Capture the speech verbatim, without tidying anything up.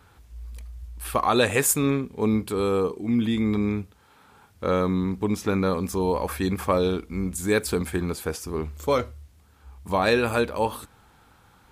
für alle Hessen und äh, umliegenden ähm, Bundesländer und so auf jeden Fall ein sehr zu empfehlendes Festival. Voll. Weil halt auch